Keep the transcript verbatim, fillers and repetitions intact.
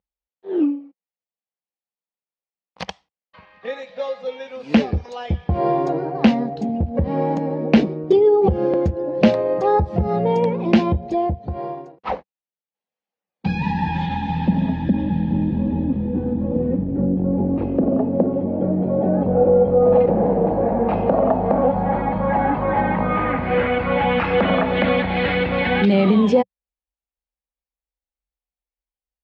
And it goes a little yeah. something like you all summer and after. Ninja